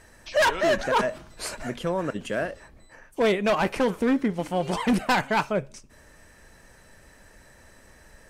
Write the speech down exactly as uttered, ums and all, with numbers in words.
Jet. We're killing the Jet. Wait, no, I killed three people full blind that round.